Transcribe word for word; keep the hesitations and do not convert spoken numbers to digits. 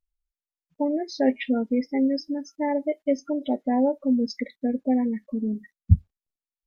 Unos ocho o diez años más tarde es contratado como escritor para la Corona.